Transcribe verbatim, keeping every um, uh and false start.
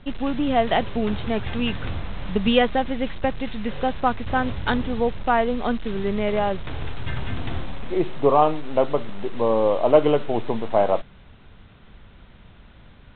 It will be held at Poonch next week. The B S F is expected to discuss Pakistan's unprovoked firing on civilian areas. इस दौरान लगभग अलग-अलग पोस्टों पर fire